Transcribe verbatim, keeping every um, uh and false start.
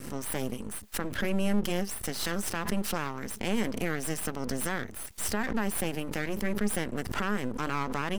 full savings. From premium gifts to show-stopping flowers and irresistible desserts. Start by saving thirty-three percent with Prime on all body